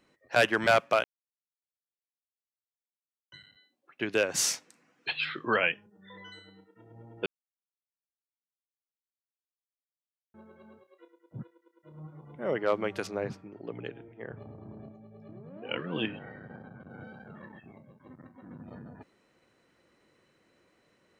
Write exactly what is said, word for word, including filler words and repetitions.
had your map button. Do this. Right. There we go. Make this nice and illuminated in here. Yeah, really.